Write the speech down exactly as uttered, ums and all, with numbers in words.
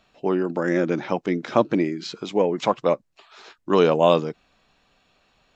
employer brand and helping companies as well. We've talked about really a lot of the